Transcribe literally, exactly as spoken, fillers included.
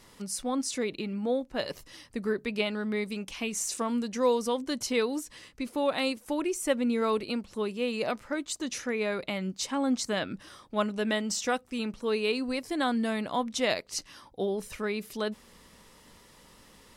On Swan Street in Morpeth, the group began removing case from the drawers of the tills before a forty-seven-year-old employee approached the trio and challenged them. One of the men struck the employee with an unknown object. All three fled.